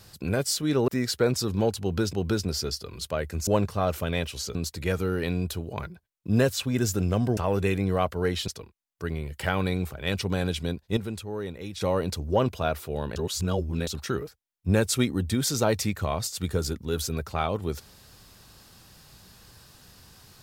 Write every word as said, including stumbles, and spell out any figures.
NetSuite, the expense of multiple business systems by one cloud financial systems together into one. NetSuite is the number one consolidating your operation system, bringing accounting, financial management, inventory, and H R into one platform and snellness of truth. NetSuite reduces I T costs because it lives in the cloud with